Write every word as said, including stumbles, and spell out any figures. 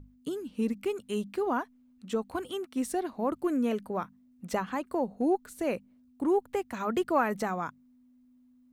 ᱤᱧ ᱦᱤᱨᱠᱟᱹᱧ ᱟᱹᱭᱠᱟᱹᱣᱟ ᱡᱚᱠᱷᱚᱱ ᱤᱧ ᱠᱤᱥᱟᱹᱬ ᱦᱚᱲ ᱠᱚᱧ ᱧᱮᱞ ᱠᱚᱣᱟ ᱡᱟᱦᱟᱸᱭ ᱠᱚ ᱦᱩᱠ ᱥᱮ ᱠᱨᱩᱠ ᱛᱮ ᱠᱟᱹᱣᱰᱤ ᱠᱚ ᱟᱨᱡᱟᱣᱟ ᱾